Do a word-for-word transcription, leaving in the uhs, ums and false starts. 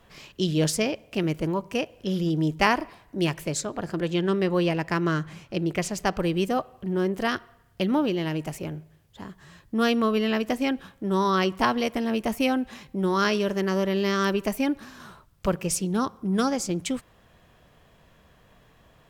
Y yo sé que me tengo que limitar mi acceso. Por ejemplo, yo no me voy a la cama, en mi casa está prohibido, no entra el móvil en la habitación. O sea, no hay móvil en la habitación, no hay tablet en la habitación, no hay ordenador en la habitación, porque si no, no desenchufo.